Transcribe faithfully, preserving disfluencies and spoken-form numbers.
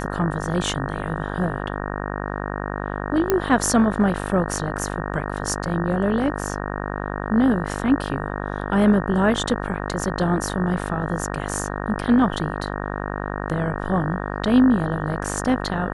the conversation they overheard. "Will you have some of my frog's legs for breakfast, Dame Yellowlegs?" "No, thank you. I am obliged to practice a dance for my father's guests, and cannot eat." Thereupon Dame Yellowlegs stepped out